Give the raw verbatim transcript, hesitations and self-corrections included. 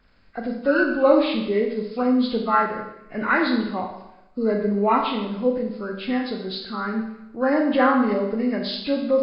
At the third blow she gave, the flames divided, and Eisenkopf, who had been watching and hoping for a chance of this kind, ran down the opening and stood before